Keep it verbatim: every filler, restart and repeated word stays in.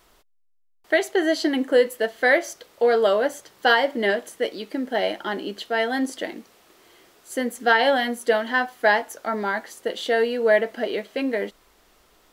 First position includes the first or lowest five notes that you can play on each violin string. Since violins don't have frets or marks that show you where to put your fingers,